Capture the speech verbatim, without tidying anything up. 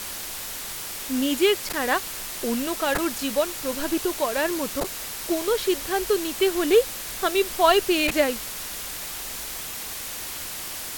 নিজের ছাড়া অন্য কারুর জীবন প্রভাবিত করার মতো কোনও সিদ্ধান্ত নিতে হলেই আমি ভয় পেয়ে যাই।